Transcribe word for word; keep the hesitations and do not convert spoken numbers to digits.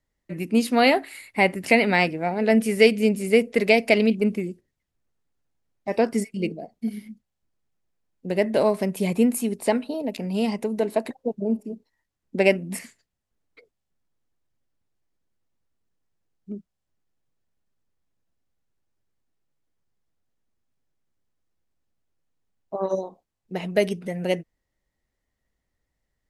اديتنيش ميه هتتخانق معاكي، فاهمه؟ لا انت ازاي دي، انت ازاي ترجعي تكلمي البنت دي؟ هتقعد تذلك بقى. بجد اه، فانت هتنسي وتسامحي، لكن هي هتفضل فاكره ان انت. بجد. اه، بحبها جدا بجد.